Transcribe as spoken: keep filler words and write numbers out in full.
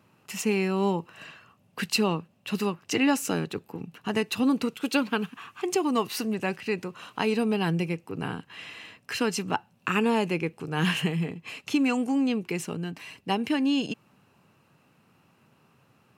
드세요. 그쵸? 저도 찔렸어요, 조금. 아, 네, 저는 도전 한 적은 없습니다. 그래도, 아, 이러면 안 되겠구나. 그러지 마, 않아야 되겠구나. 김용국님께서는 남편이